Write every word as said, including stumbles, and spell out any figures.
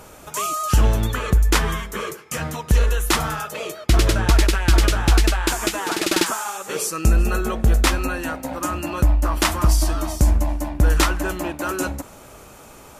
Esa nena lo que tiene allá atrás no está fácil. Dejar de mirarla.